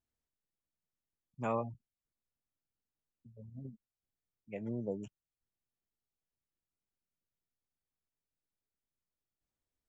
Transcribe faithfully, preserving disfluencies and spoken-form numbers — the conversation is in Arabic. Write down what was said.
اه، جميل. جميلة دي.